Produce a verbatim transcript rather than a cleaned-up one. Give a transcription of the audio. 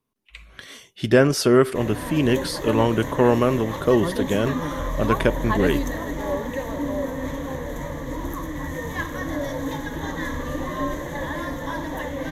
He then served on the "Phoenix" along the Coromandel Coast again under Captain Gray.